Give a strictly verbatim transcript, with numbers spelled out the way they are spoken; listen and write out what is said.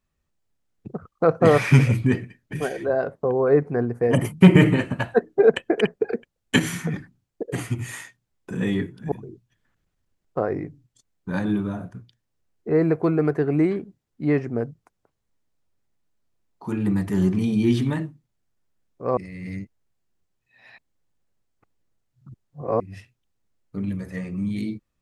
لا، فوقتنا اللي فاتت. طيب. طيب. السؤال اللي بعده. ايه اللي كل ما تغليه يجمد؟ كل ما تغليه يجمد. اه. إيه، اه. كل ما تغليه